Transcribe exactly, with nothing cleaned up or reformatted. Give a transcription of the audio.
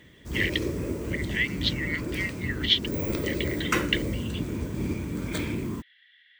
Yet, when things are at their worst, you can come to me.